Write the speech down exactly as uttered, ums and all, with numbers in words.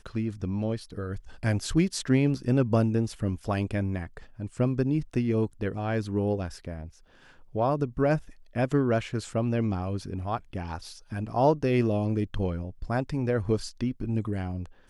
cleave the moist earth, and sweet streams in abundance from flank and neck, and from beneath the yoke their eyes roll askance, while the breath ever rushes from their mouths in hot gasps, and all day long they toil, planting their hoofs deep in the ground,